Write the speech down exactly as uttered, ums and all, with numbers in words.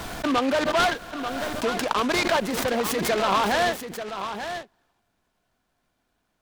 मंगल पर, क्योंकि अमेरिका जिस तरह से चल रहा है चल रहा है